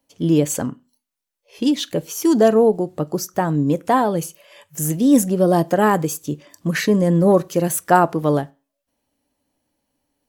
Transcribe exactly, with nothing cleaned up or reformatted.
лесом. Фишка всю дорогу по кустам металась, взвизгивала от радости, мышиные норки раскапывала.